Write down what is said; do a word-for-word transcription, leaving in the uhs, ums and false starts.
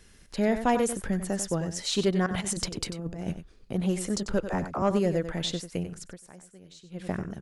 Terrified as the princess was, she did not hesitate to obey, and hastened to put back all the other precious things precisely as she had found them.